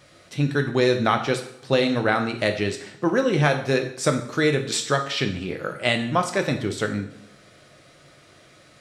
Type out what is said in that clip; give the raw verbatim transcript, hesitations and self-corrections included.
tinkered with, not just playing around the edges, but really had to, some creative destruction here. And Musk, I think, to a certain